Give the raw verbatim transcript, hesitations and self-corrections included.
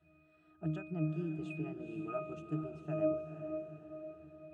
A csaknem két és fél millió lakos több mint fele volt.